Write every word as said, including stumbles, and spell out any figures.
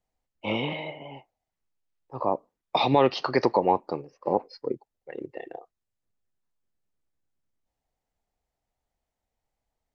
ええー、なんか、ハマるきっかけとかもあったんですか？そういうことみたいな。